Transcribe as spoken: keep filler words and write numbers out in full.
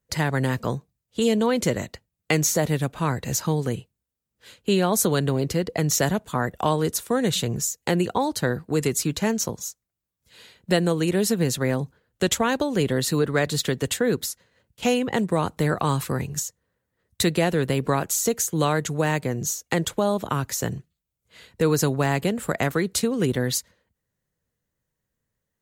tabernacle, he anointed it and set it apart as holy. He also anointed and set apart all its furnishings and the altar with its utensils. Then the leaders of Israel, the tribal leaders who had registered the troops, came and brought their offerings. Together they brought six large wagons and twelve oxen. There was a wagon for every two leaders,